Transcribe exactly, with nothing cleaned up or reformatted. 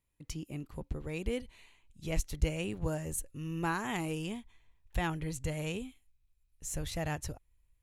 Incorporated. Yesterday was my Founders Day, so shout out to